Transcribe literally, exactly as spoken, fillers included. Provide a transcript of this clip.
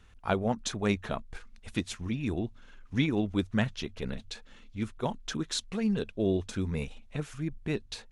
I want to wake up. If it's real, real with magic in it, you've got to explain it all to me, every bit.